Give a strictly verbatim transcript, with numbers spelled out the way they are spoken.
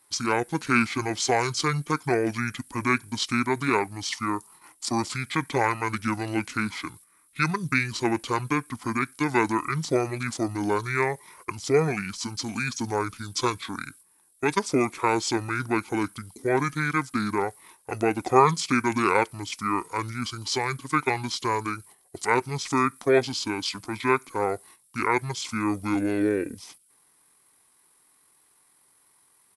the application of science and technology to predict the state of the atmosphere for a future time and a given location. Human beings have attempted to predict the weather informally for millennia and formally since at least the nineteenth century. Weather forecasts are made by collecting quantitative data about the current state of the atmosphere and using scientific understanding of atmospheric processes to project how the atmosphere will evolve.